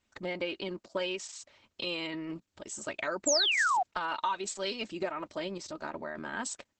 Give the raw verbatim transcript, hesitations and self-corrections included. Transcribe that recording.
mandate in place in places like airports. Uh, obviously, if you get on a plane, you still got to wear a mask.